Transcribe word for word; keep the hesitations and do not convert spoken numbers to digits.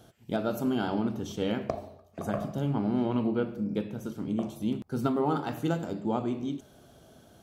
Yeah, that's something I wanted to share. Is I keep telling my mom I want to go get, get tested from A D H D. Because number one, I feel like I do have A D H D.